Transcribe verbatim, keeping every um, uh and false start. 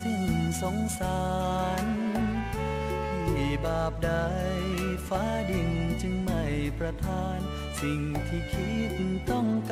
สิ้นสงสารที่บาปใดฟ้าดินจึงไม่ประทานสิ่งที่คิดต้องการ